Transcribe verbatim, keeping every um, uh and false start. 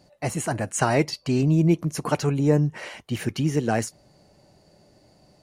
Es ist an der Zeit, denjenigen zu gratulieren, die für diese Leistung